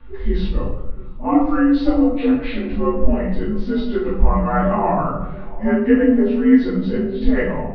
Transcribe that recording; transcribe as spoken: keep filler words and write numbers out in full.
He spoke, offering some objection to a point insisted upon by R, and giving his reasons in detail.